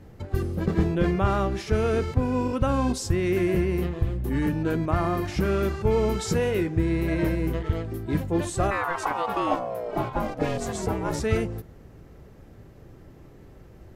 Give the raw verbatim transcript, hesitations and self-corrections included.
Une marche pour danser, une marche pour s'aimer. Il faut s'embrasser, s'embrasser.